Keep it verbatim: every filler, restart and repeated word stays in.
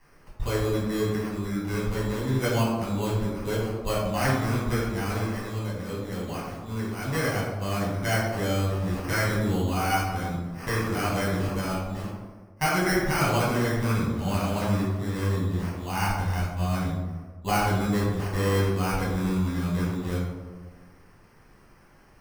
play with the music, the music, the music they want to listen to, but my music now, you look at those, you know, watch movies, I'm gonna have fun, in fact, uh, just trying to do a laugh and take out every stuff. Have a great time, watch everything going on, I want you to, you know, just laugh and have fun, and laugh at the mistakes, laugh at the, you know,